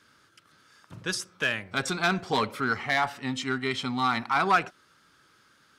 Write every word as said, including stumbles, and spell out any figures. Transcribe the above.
This thing. That's an end plug for your half inch irrigation line. I like